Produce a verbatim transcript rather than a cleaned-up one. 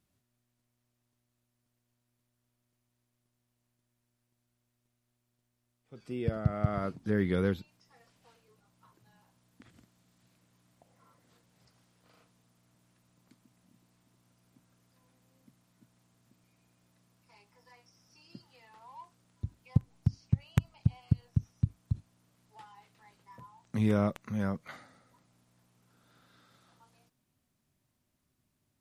Put the, uh, there you go, there's... Yeah, yeah.